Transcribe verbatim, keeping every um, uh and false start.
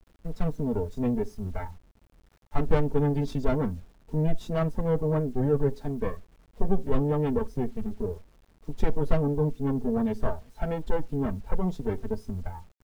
평창순으로 진행됐습니다. 한편 권영진 시장은 국립시남성어공원 노역을 찬배, 호국 영령의 넋을 기리고 국채보상운동기념공원에서 삼일절 기념 파동식을 가졌습니다.